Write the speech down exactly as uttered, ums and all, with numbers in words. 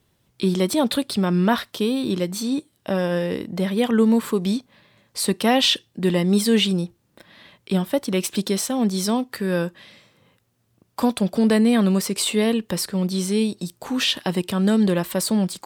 Et il a dit un truc qui m'a marqué, il a dit euh, « derrière l'homophobie se cache de la misogynie ». Et en fait, il a expliqué ça en disant que euh, quand on condamnait un homosexuel parce qu'on disait « il couche avec un homme de la façon dont il